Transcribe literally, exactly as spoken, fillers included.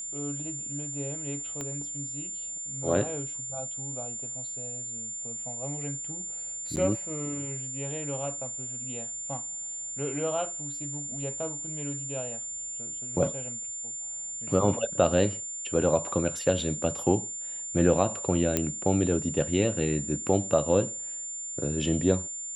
Euh, l'E D M, l'Electro Dance Music. Mais en Ouais. vrai, euh, je suis ouvert à tout, variété française, euh, pop, enfin vraiment j'aime tout. Mhm. Sauf, euh, je dirais, le rap un peu vulgaire. Enfin, le, le rap où c'est beaucoup, où il n'y a pas beaucoup de mélodie derrière. Ça, ça, juste Ouais. ça, j'aime pas trop. Mais Ouais, en sinon, vrai, pareil. Tu vois, le rap commercial, j'aime pas trop. Mais le rap, quand il y a une bonne mélodie derrière et de bonnes paroles, euh, j'aime bien.